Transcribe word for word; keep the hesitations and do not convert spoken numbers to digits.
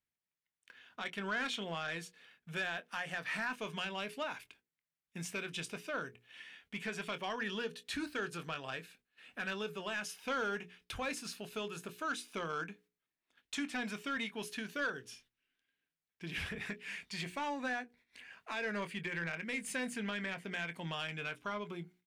I can rationalize that I have half of my life left instead of just a third. Because if I've already lived two-thirds of my life, and I live the last third twice as fulfilled as the first third, two times a third equals two-thirds. Did you, did you follow that? I don't know if you did or not. It made sense in my mathematical mind, and I've probably